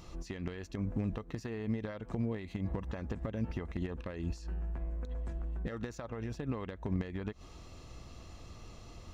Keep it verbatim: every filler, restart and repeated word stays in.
siendo este un punto que se debe mirar como eje importante para Antioquia y el país. El desarrollo se logra con medios de